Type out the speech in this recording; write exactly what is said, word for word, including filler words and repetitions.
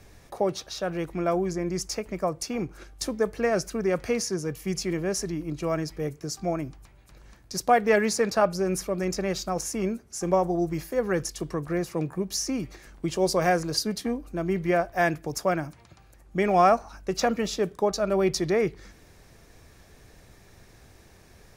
Coach Shadrack Mulaudzi and his technical team took the players through their paces at Wits University in Johannesburg this morning. Despite their recent absence from the international scene, Zimbabwe will be favourites to progress from Group C, which also has Lesotho, Namibia and Botswana. Meanwhile, the championship got underway today